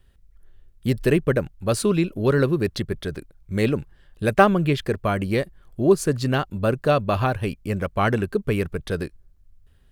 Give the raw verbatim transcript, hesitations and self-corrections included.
இத்திரைப்படம் வசூலில் ஓரளவு வெற்றி பெற்றது, மேலும் லதா மங்கேஷ்கர் பாடிய 'ஓ சஜ்னா பர்கா பஹார் ஹை' என்ற பாடலுக்குப் பெயர் பெற்றது.